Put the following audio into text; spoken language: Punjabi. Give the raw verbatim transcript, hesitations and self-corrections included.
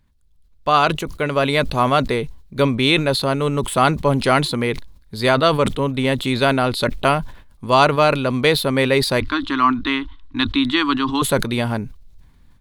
ਭਾਰ ਚੁੱਕਣ ਵਾਲੀਆਂ ਥਾਵਾਂ 'ਤੇ ਗੰਭੀਰ ਨਸਾਂ ਨੂੰ ਨੁਕਸਾਨ ਪਹੁੰਚਾਉਣ ਸਮੇਤ ਜ਼ਿਆਦਾ ਵਰਤੋਂ ਦੀਆਂ ਚੀਜ਼ਾਂ ਨਾਲ ਸੱਟਾਂ, ਵਾਰ ਵਾਰ ਲੰਬੇ ਸਮੇਂ ਲਈ ਸਾਈਕਲ ਚਲਾਉਣ ਦੇ ਨਤੀਜੇ ਵਜੋਂ ਹੋ ਸਕਦੀਆਂ ਹਨ।